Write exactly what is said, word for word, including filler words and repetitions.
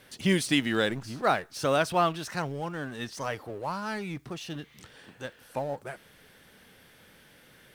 Huge T V ratings. Right. So that's why I'm just kind of wondering. It's like, why are you pushing it that far? That